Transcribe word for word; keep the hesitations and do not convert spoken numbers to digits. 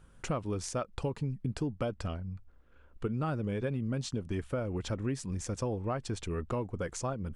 Travellers sat talking until bedtime, but neither made any mention of the affair which had recently set all Wrychester agog with excitement